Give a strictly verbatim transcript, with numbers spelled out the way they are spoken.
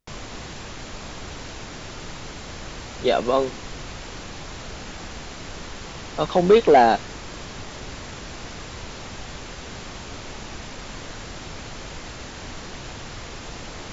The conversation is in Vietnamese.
Dạ vâng. Ờ, không biết là